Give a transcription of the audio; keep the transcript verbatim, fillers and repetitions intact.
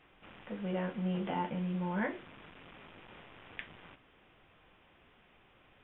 because we don't need that anymore.